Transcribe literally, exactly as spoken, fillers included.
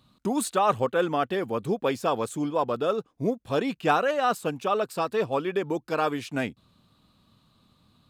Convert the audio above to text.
Two star hotel માટે વધુ પૈસા વસૂલવા બદલ હું ફરી ક્યારેય આ સંચાલક સાથે હોલિડે બુક કરાવીશ નહીં.